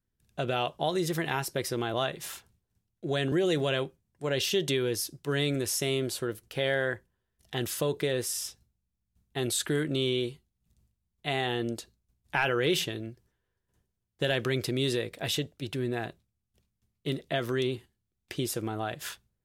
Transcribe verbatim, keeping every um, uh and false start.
about all these different aspects of my life, when really what I what I should do is bring the same sort of care and focus and scrutiny and adoration that I bring to music. I should be doing that in every piece of my life.